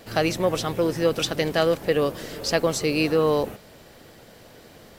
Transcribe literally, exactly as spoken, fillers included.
Jihadismo, pues han producido otros atentados, pero se ha conseguido